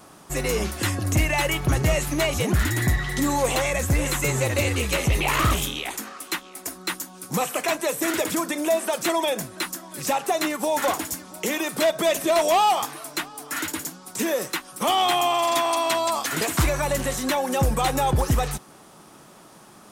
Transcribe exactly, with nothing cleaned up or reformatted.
Today, till I reach my destination. You haters, this is a dedication. Yeah. Master Contest in the building, ladies and gentlemen. J'attends over. Il est bébé de wa. T. Ah. Ndasiga kalenze chinyau nyau mbana bo ibati.